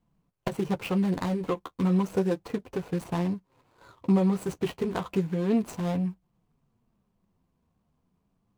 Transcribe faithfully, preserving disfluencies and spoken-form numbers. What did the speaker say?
Also ich habe schon den Eindruck, man muss da der Typ dafür sein und man muss es bestimmt auch gewöhnt sein.